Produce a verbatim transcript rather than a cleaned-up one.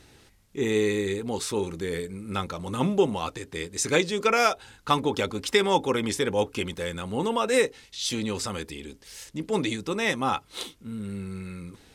えー、もうソウルでなんかもう何本も当てて、で世界中から観光客来てもこれ見せれば OK みたいなものまで収入を収めている。日本でいうとね、まあうーん